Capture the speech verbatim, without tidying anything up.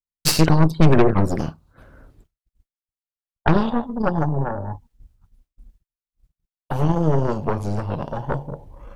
西高地那个样子的。哦哦，我知道了哦。